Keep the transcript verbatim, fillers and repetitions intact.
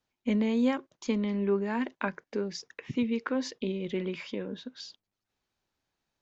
En ella tienen lugar actos cívicos y religiosos.